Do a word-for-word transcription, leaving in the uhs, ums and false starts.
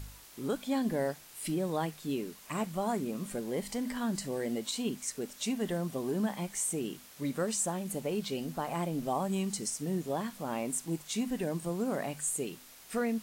Look younger, feel like you. Add volume for lift and contour in the cheeks with Juvederm Voluma X C. Reverse signs of aging by adding volume to smooth laugh lines with Juvederm Volure X C. For